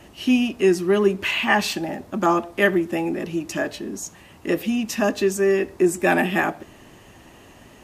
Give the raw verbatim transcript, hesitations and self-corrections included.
He is really passionate about everything that he touches. If he touches it, it's gonna happen.